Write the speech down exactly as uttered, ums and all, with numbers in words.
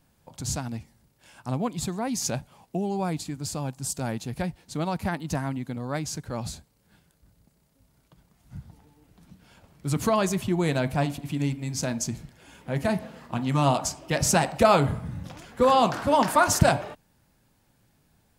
Doctor Sani. And I want you to race her all the way to the other side of the stage, okay? So when I count you down, you're going to race across. There's a prize if you win, okay, if, if you need an incentive. Okay? On your marks, get set, go. Go on, come on, faster.